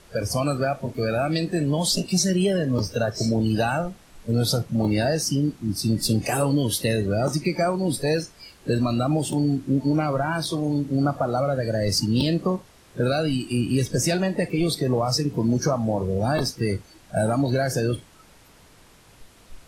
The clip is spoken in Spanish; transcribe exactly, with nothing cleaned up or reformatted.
personas, ¿verdad? Porque verdaderamente no sé qué sería de nuestra comunidad, de nuestras comunidades sin, sin, sin cada uno de ustedes, ¿verdad? Así que cada uno de ustedes les mandamos un, un, un abrazo, un, una palabra de agradecimiento, ¿verdad? Y, y, y especialmente aquellos que lo hacen con mucho amor, ¿verdad? Este, damos gracias a Dios